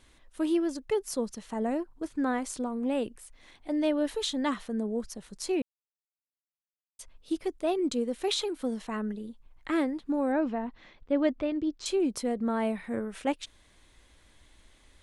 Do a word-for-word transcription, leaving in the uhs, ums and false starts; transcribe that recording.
for he was a good sort of fellow with nice long legs, and there were fish enough in the water for two. He could then do the fishing for the family, and, moreover, there would then be two to admire her reflection.